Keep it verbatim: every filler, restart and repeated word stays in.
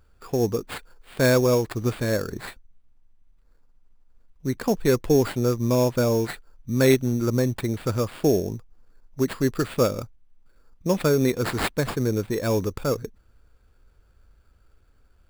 Corbett's Farewell to the Fairies. We copy a portion of Marvell's Maiden Lamenting for Her Fawn, which we prefer, not only as a specimen of the elder poet,